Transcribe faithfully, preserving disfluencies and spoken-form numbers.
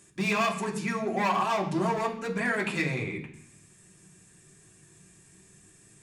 Be off with you or I'll blow up the barricade.